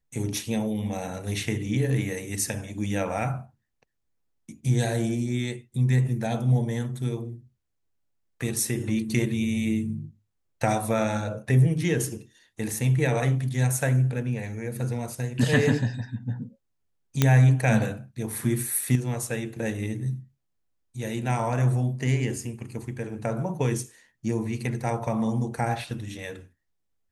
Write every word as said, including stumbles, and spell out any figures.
Eu tinha uma lancheria e aí esse amigo ia lá. E aí, em de- em dado momento, eu percebi que ele tava. Teve um dia assim, ele sempre ia lá e pedia açaí pra mim. Aí eu ia fazer um açaí pra ele. E aí, Hum. cara, eu fui, fiz um açaí pra ele. E aí, na hora, eu voltei, assim, porque eu fui perguntar alguma coisa. E eu vi que ele tava com a mão no caixa do dinheiro.